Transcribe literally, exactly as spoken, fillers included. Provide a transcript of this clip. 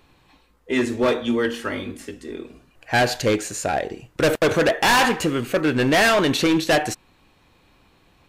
is what you were trained to do. Hashtag society. But if I put an adjective in front of the noun and change that to